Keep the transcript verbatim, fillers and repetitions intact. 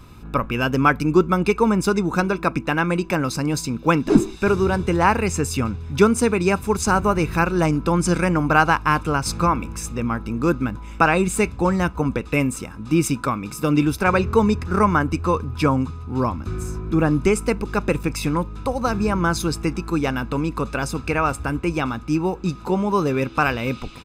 propiedad de Martin Goodman, que comenzó dibujando al Capitán América en los años cincuenta, pero durante la recesión, John se vería forzado a dejar la entonces renombrada Atlas Comics de Martin Goodman para irse con la competencia, D C Comics, donde ilustraba el cómic romántico Young Romance. Durante esta época perfeccionó todavía más su estético y anatómico trazo, que era bastante llamativo y cómodo de ver para la época.